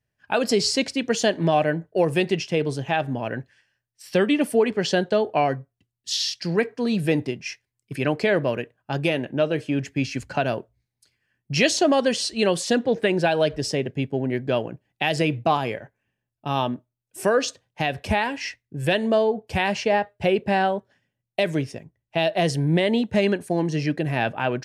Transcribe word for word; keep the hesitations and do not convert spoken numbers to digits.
I would say sixty percent modern or vintage tables that have modern. thirty to forty percent, though, are strictly vintage. If you don't care about it, again, another huge piece you've cut out. Just some other, you know, simple things I like to say to people when you're going as a buyer. Um, first, have cash, Venmo, Cash App, PayPal, everything. Have as many payment forms as you can have. I would